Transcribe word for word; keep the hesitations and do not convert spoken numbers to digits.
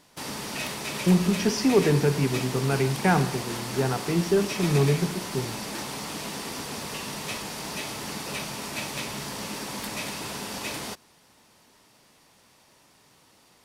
Un successivo tentativo di tornare in campo con gli Indiana Pacers non ebbe fortuna.